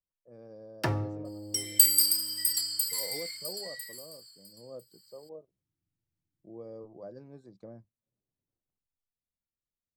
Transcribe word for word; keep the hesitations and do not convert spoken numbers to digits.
آآ هو اتصوّر خلاص، يعني هو ات اتصوّر و وإعلانه نزل كمان.